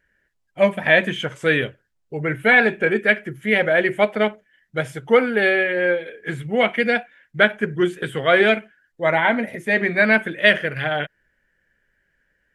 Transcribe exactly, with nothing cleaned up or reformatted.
او في حياتي الشخصيه. وبالفعل ابتديت اكتب فيها بقالي فتره، بس كل آه، اسبوع كده بكتب جزء صغير، وانا عامل حسابي ان انا في الاخر